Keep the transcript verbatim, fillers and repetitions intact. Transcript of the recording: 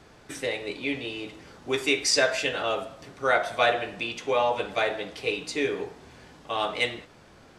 thing that you need, with the exception of perhaps vitamin B twelve and vitamin K two. Um, and